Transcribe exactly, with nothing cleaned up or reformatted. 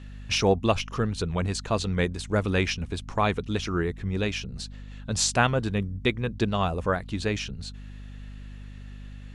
Shaw blushed crimson when his cousin made this revelation of his private literary accumulations, and stammered an indignant denial of her accusations.